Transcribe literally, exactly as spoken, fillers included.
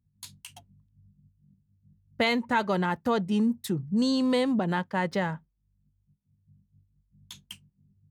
Pentagon atọ dị ntu n'ime mgbanaka aja a.